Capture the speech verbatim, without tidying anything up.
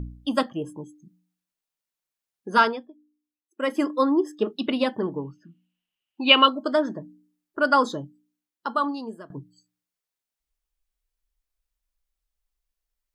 из окрестностей. «Заняты?» – спросил он низким и приятным голосом. «Я могу подождать. Продолжайте. Обо мне не забудьте».